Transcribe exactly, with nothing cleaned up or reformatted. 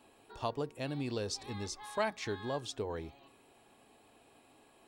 public enemy list in this fractured love story.